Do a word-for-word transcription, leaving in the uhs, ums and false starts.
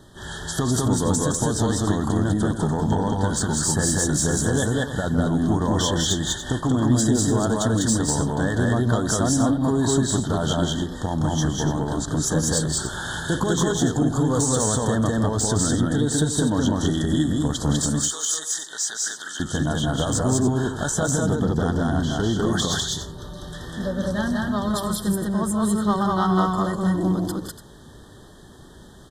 Stoga smo goste pozvali koordinatorku volonterskog servisa za Zvezdare, Radmila Urošević. Tokom emisije razgovarat ćemo i sa volonterima, kao i sa onima koji su potražili pomoć u volonterskom servisu. Također, ukoliko vas ova tema posebno interesuje, možete i vi, poštovani slušalci, da se pridružite našem razgovoru, a sada dobar dan našoj gošći. Dobar dan, hvala što ste me pozvali, hvala vam na kvalitetnom uvodu.